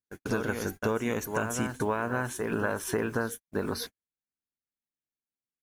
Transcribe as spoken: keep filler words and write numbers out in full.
del refectorio están situadas en las celdas de los